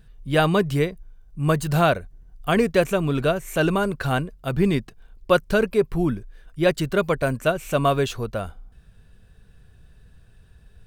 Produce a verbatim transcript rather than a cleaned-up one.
यामध्ये मझधार आणि त्याचा मुलगा सलमान खान अभिनीत पत्थर के फूल या चित्रपटांचा समावेश होता.